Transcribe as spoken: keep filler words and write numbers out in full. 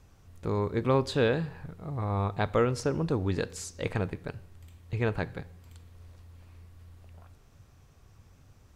তো এগুলো হচ্ছে অ্যাপারেন্সের মধ্যে উইজেটস, এখানে দেখবেন, এখানে থাকবে।